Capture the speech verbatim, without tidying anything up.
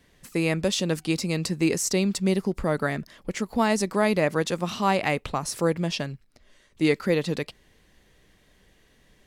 The ambition of getting into the esteemed medical program, which requires a grade average of a high A plus for admission. The accredited